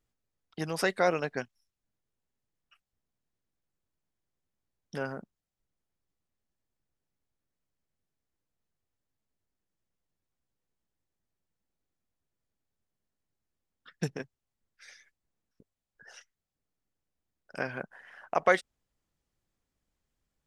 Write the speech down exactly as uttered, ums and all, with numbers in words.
E não sai caro, né, cara? Aham. Aham. A parte